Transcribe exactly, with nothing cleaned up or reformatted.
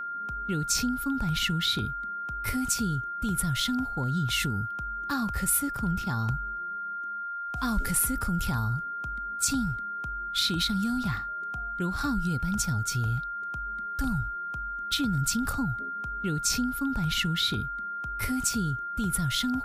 如清风般舒适，科技缔造生活艺术。奥克斯空调，奥克斯空调，静，时尚优雅，如皓月般皎洁；动，智能金控，如清风般舒适，科技缔造生活。